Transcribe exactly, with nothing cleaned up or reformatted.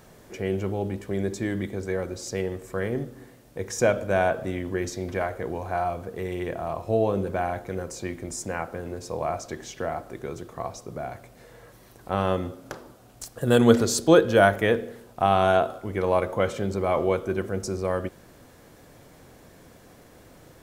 changeable between the two because they are the same frame, except that the racing jacket will have a uh, hole in the back, and that's so you can snap in this elastic strap that goes across the back. Um, and then with a split jacket, uh, we get a lot of questions about what the differences are.